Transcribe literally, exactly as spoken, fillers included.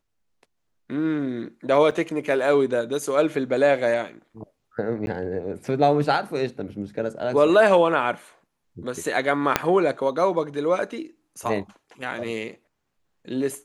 امم ده هو تكنيكال قوي، ده ده سؤال في البلاغة يعني. يعني بس لو مش عارفه قشطه، مش مشكله، اسالك سؤال. والله هو انا عارفه، بس اجمعهولك واجاوبك دلوقتي ماشي. صعب يعني.